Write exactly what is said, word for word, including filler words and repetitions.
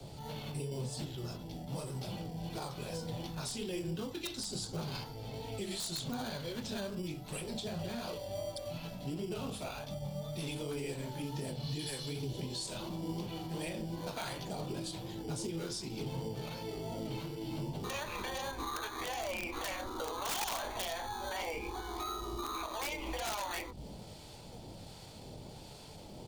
Anyone sees you love one another. God bless. I'll see you later. And don't forget to subscribe. If you subscribe, every time we bring a chapter out, you'll be notified. Then you go ahead and read that, do that reading for yourself. Amen? All right, God bless you. I'll see you when I see you. Bye. This is the day that the Lord has made. We shall